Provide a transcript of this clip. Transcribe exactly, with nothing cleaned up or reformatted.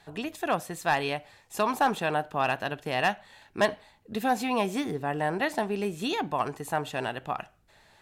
lagligt för oss i Sverige som samkönat par att adoptera. Men det fanns ju inga givarländer som ville ge barn till samkönade par.